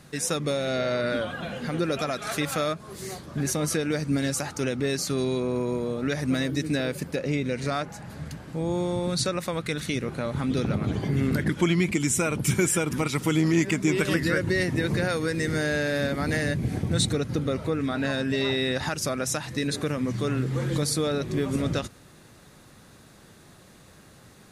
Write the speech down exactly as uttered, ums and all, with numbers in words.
الإصابة الحمد لله طلعت خفيفة، ليسونسيال الواحد ماني صحته لاباس، والواحد ماني بديتنا في التأهيل رجعت، وان شاء الله فما كان الخير وكا الحمد لله. معناها هاك البوليميك اللي صارت صارت برشا بوليميك انت دخلك شويه باهدي وكا، واني معناها نشكر الطب الكل معناها اللي حرصوا على صحتي، نشكرهم الكل كسوا طبيب المنتخب.